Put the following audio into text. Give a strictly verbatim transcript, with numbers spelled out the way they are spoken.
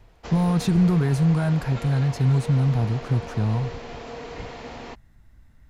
뭐 지금도 매 순간 갈등하는 제 모습만 봐도 그렇고요.